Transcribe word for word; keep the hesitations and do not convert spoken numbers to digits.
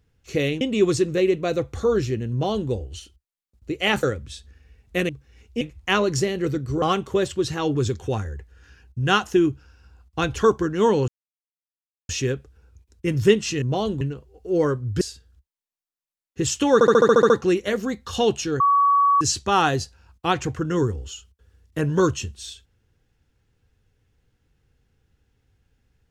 Okay, India was invaded by the Persian and Mongols, the Arabs, and Alexander the Great. Conquest was how it was acquired, not through entrepreneurship, invention, Mongol, or business. Historically, every culture despised entrepreneurs and merchants.